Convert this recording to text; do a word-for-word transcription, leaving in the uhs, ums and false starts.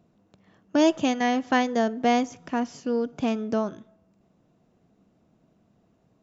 where can I find the best Katsu Tendon